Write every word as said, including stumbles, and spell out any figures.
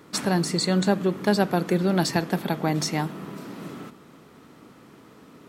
Transicions abruptes a partir d'una certa freqüència.